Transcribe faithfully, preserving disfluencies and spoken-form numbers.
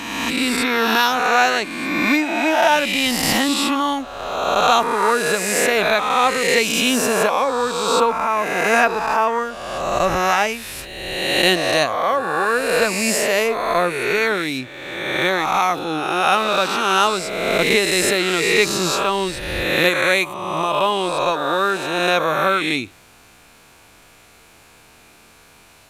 using your mouth, right? Like, we, we gotta be intentional about the words that we say. In fact, Proverbs eighteen says that our words are so powerful. They have the power of life and death. Our words that we say are very, very powerful. I don't know about you, when I was a kid, they said, you know, sticks and stones may break my bones, but words will never hurt me.